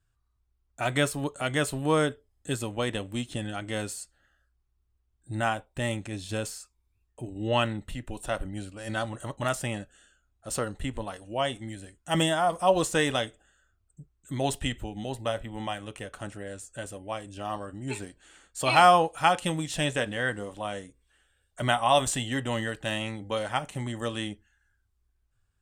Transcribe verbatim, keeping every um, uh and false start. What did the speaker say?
I guess I guess what is a way that we can, I guess, not think is just one people type of music. And I'm, when I'm saying a certain people, like white music, I mean, I I would say like most people, most black people might look at country as, as a white genre of music. So how, how can we change that narrative? Like, I mean, obviously you're doing your thing, but how can we really